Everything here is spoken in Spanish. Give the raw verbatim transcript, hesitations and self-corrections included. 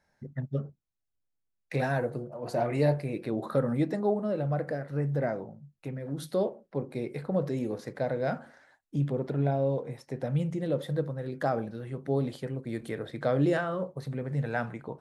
Entonces, claro, pues, o sea, habría que, que buscar uno. Yo tengo uno de la marca Red Dragon, que me gustó porque es como te digo, se carga y por otro lado, este, también tiene la opción de poner el cable, entonces yo puedo elegir lo que yo quiero, si cableado o simplemente inalámbrico.